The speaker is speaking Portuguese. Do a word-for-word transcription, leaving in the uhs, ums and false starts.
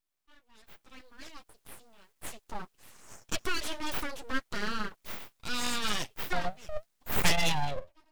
Tipo a dimensão de botar. É, sabe?